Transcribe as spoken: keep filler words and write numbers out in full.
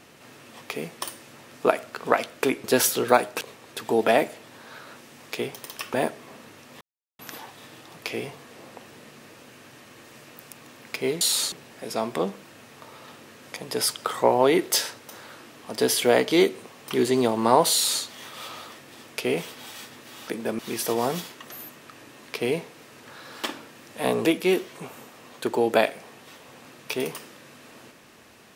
Okay, like right click, just right to go back. Okay, map. Okay. Okay, example. You can just scroll it or just drag it using your mouse. Okay, click the is the one. Okay, and click it to go back. Okay.